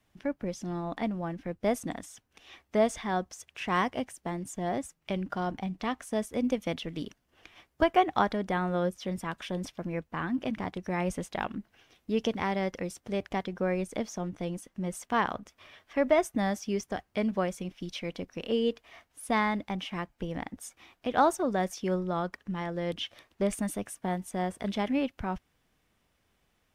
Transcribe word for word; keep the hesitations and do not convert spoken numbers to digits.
for personal and one for business. This helps track expenses, income, and taxes individually. Quicken Auto downloads transactions from your bank and categorizes them. You can edit or split categories if something's misfiled. For business, use the invoicing feature to create, send, and track payments. It also lets you log mileage, business expenses, and generate profit